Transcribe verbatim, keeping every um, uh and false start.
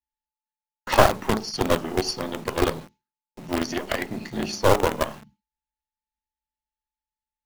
Kaum putzt so nervös seine Brille, obwohl sie eigentlich sauber war.